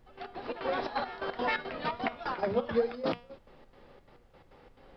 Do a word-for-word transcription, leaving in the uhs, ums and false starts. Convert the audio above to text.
I hope you're here.